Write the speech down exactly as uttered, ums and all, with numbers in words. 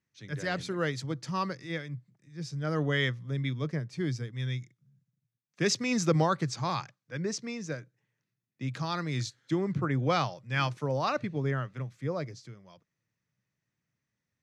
Shinkai That's absolutely right. So what Tom, yeah, and just another way of maybe looking at it too is that, I mean, they, this means the market's hot. And this means that the economy is doing pretty well. Now, for a lot of people, they aren't, they don't feel like it's doing well.